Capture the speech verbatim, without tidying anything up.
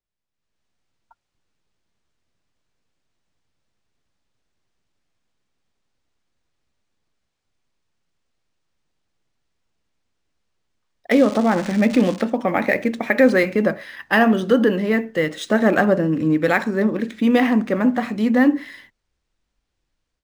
ايوه طبعا انا فاهماكي ومتفقه معاكي اكيد في حاجه زي كده. انا مش ضد ان هي ت- تشتغل ابدا، يعني بالعكس زي ما بقولك في مهن كمان تحديدا